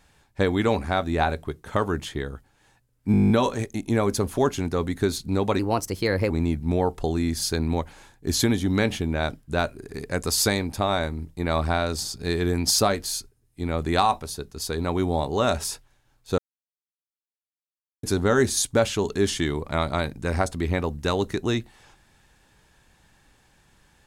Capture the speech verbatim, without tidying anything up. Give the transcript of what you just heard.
hey, we don't have the adequate coverage here. No, you know, it's unfortunate, though, because nobody wants to hear, hey, we need more police and more. As soon as you mention that, that at the same time, you know, has it incites, you know, the opposite to say, no, we want less. So it's a very special issue uh, I, that has to be handled delicately.